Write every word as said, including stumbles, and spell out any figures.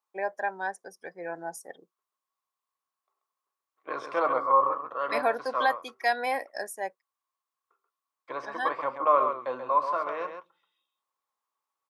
otra más, pues prefiero no hacerlo. ¿Crees que a lo mejor... Mejor tú platícame, o sea... ¿Crees que, ajá, por ejemplo, el, el no saber